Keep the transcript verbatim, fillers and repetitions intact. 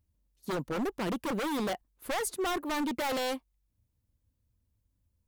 என் பொண்ணு படிக்கவே இல்ல, ஃபர்ஸ்ட் மார்க் வாங்கிட்டாளே.